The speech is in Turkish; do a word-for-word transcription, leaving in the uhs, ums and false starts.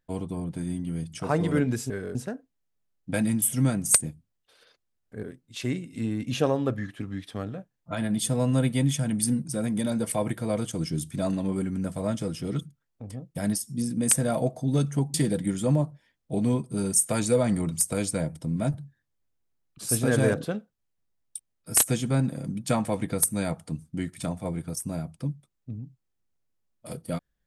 Doğru doğru dediğin gibi. Çok Hangi doğru. bölümdesin e, sen? Ben endüstri mühendisiyim. E, şey e, iş alanı da büyüktür büyük ihtimalle. Aynen iş alanları geniş. Hani bizim zaten genelde fabrikalarda çalışıyoruz. Planlama bölümünde falan çalışıyoruz. Hı hı. Yani biz mesela okulda çok şeyler görürüz ama onu e, stajda ben gördüm. Stajda yaptım ben. Stajı nerede Staja, yaptın? stajı ben e, bir cam fabrikasında yaptım. Büyük bir cam fabrikasında yaptım. Hı hı.